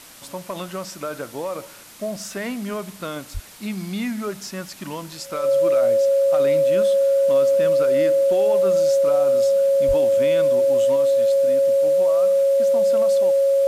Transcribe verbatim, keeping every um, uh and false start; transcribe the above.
Estamos falando de uma cidade agora com cem mil habitantes e mil e oitocentos quilômetros de estradas rurais. Além disso, nós temos aí todas as estradas envolvendo os nossos distritos povoados que estão sendo asfaltados.